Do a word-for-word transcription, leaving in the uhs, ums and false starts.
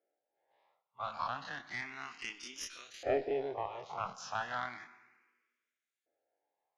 Man konnte demnach den Dienstgrad Feldwebel bereits nach zwei Jahren